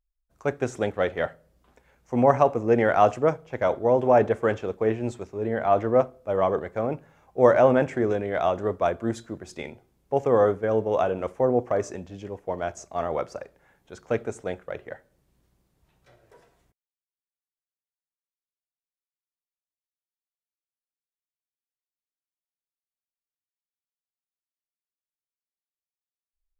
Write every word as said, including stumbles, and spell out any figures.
Click this link right here. For more help with linear algebra, check out Worldwide Differential Equations with Linear Algebra by Robert McCohen or Elementary Linear Algebra by Bruce Cooperstein. Both are available at an affordable price in digital formats on our website. Just click this link right here.